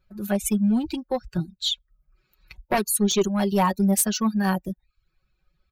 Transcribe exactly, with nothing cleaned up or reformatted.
vai ser muito importante. Pode surgir um aliado nessa jornada.